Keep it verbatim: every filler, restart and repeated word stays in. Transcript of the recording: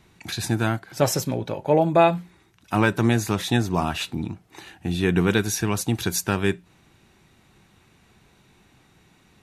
Přesně tak. Zase jsme u toho Kolomba. Ale tam je vlastně zvláštní, že dovedete si vlastně představit